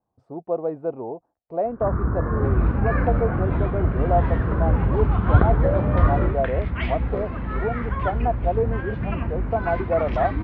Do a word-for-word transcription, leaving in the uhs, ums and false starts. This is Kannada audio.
ಸೂಪರ್ವೈಸರು ಕ್ಲೈಂಟ್ ಆಫೀಸಲ್ಲಿ ಸ್ವಚ್ಛತೆ ಕೆಲಸಗಳು ಹೇಳೋ ತಕ್ಷಣ ಎಷ್ಟು ಚೆನ್ನಾಗಿ ವ್ಯವಸ್ಥೆ ಮಾಡಿದ್ದಾರೆ ಮತ್ತು ಒಂದು ಸಣ್ಣ ಕಲೆನೂ ಇಟ್ಕೊಂಡು ಕೆಲಸ ಮಾಡಿದಾರಲ್ಲ